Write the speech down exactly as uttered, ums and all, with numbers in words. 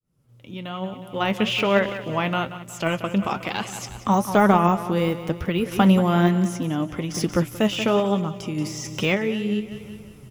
You know, life is short. Why not start a fucking podcast? I'll start off with the pretty funny ones, you know, pretty superficial, not too scary.